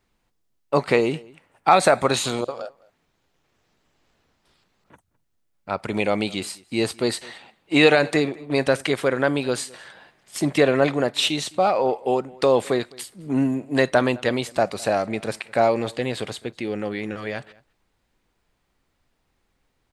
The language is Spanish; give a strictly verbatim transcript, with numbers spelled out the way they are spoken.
Ok. Ah, o sea, por eso. Ah, primero amiguis. Y después. Y durante, mientras que fueron amigos, ¿sintieron alguna chispa o, o todo fue mm, netamente amistad? O sea, mientras que cada uno tenía su respectivo novio y novia.